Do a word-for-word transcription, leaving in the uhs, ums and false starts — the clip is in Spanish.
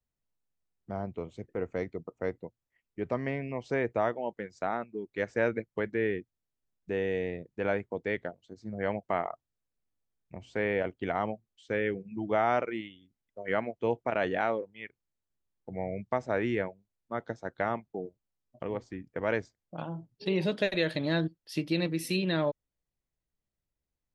Ah, entonces, perfecto, perfecto. Yo también, no sé, estaba como pensando qué hacer después de, de, de la discoteca. No sé si nos íbamos para, no sé, alquilábamos, no sé, un lugar y nos íbamos todos para allá a dormir, como un pasadía, un- una casa campo, algo así, ¿te parece? Ah, sí, eso estaría genial. Si tiene piscina